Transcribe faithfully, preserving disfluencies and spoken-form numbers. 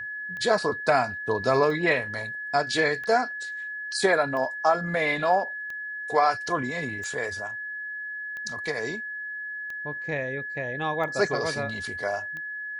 Già soltanto dallo Yemen a Jeddah c'erano almeno quattro linee di difesa, ok? Ok, ok. No, guarda, Sai sta cosa cosa... significa?